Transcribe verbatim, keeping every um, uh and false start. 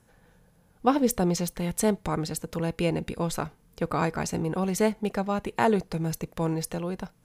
Vahvistamisesta ja tsemppaamisesta tulee pienempi osa, joka aikaisemmin oli se, mikä vaati älyttömästi ponnisteluita.